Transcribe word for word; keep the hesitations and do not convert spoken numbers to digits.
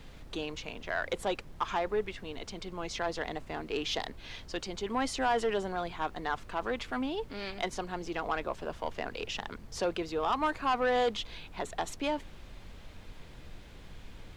game changer. It's like a hybrid between a tinted moisturizer and a foundation. So tinted moisturizer doesn't really have enough coverage for me, mm. and sometimes you don't want to go for the full foundation. So it gives you a lot more coverage, has S P F